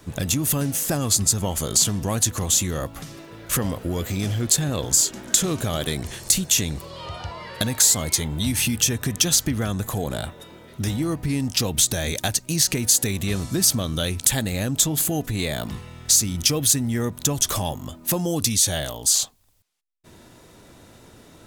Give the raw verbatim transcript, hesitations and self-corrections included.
and you'll find thousands of offers from right across Europe. From working in hotels, tour guiding, teaching, an exciting new future could just be round the corner. The European Jobs Day at Eastgate Stadium this Monday, ten a m till four p m See jobs in europe dot com for more details.